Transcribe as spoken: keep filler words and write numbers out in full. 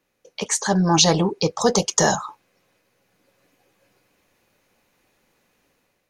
Extrêmement jaloux et protecteur.